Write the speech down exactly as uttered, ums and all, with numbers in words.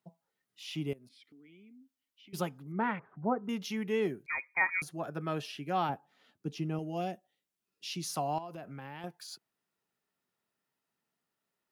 She didn't scream. She was like, Max, what did you do? That was what the most she got. But you know what? She saw that Max